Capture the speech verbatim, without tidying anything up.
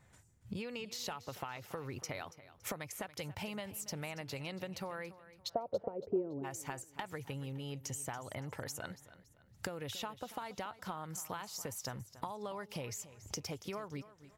You need Shopify for retail. From accepting payments to managing inventory, Shopify P O S has everything you need to sell in person. Go to shopify.com slash system, all lowercase, to take your re-